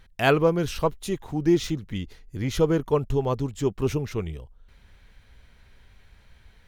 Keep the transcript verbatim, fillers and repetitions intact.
অ্যালবামের সবচেয়ে ক্ষুদে শিল্পী ঋষভের কণ্ঠ মাধুর্য প্রশংসনীয়